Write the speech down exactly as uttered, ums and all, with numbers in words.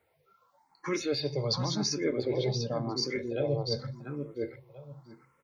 Пользуясь этой возможностью, я благодарю генерального секретаря за